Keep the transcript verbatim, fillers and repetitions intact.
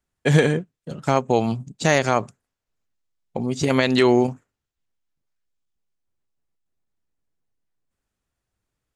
เออครับผมใช่ครับผมเชียร์แมนยู